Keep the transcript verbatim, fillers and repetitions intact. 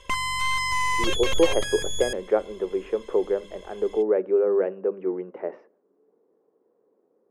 She also has to attend a drug intervention program and undergo regular random urine tests.